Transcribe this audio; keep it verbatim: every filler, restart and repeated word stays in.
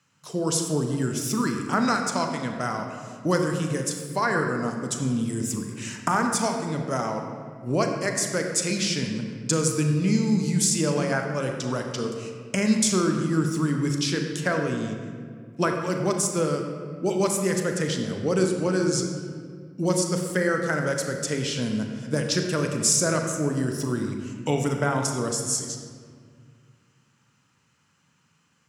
course for year three. I'm not talking about whether he gets fired or not between year three. I'm talking about what expectation does the new U C L A athletic director enter year three with Chip Kelly? Like, like what's the what, what's the expectation there? What is what is what's the fair kind of expectation that Chip Kelly can set up for year three over the balance of the rest of the season?